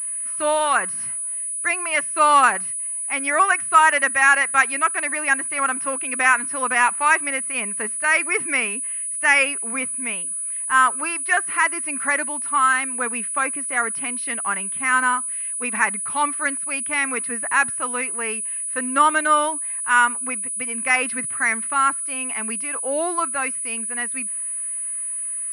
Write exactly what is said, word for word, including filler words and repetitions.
Sword. Bring me a sword. And you're all excited about it, but you're not going to really understand what I'm talking about until about five minutes in. So stay with me. Stay with me. Uh, we've just had this incredible time where we focused our attention on Encounter. We've had conference weekend, which was absolutely phenomenal. Um, we've been engaged with prayer and fasting, and we did all of those things. And as we